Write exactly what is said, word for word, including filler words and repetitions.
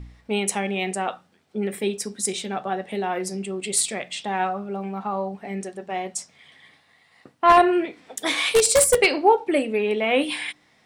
Me and Tony end up in the fetal position up by the pillows, and George is stretched out along the whole end of the bed. Um, he's just a bit wobbly, really.